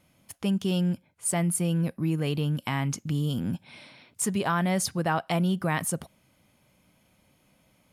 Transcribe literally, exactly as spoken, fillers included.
thinking, sensing, relating, and being. To be honest, without any grant support,